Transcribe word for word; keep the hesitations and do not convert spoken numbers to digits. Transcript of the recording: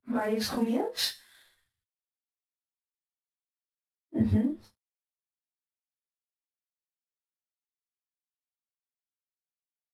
varias comidas. Uh-huh.